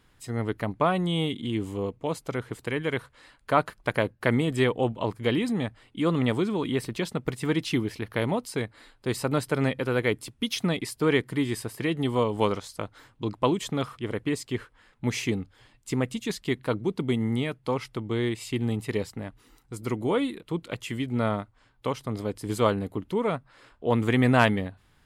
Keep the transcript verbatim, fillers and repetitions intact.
в кампании, и в постерах, и в трейлерах, как такая комедия об алкоголизме, и он у меня вызвал, если честно, противоречивые слегка эмоции. То есть, с одной стороны, это такая типичная история кризиса среднего возраста, благополучных европейских мужчин. Тематически как будто бы не то, чтобы сильно интересное. С другой, тут, очевидно, то, что называется визуальная культура. Он временами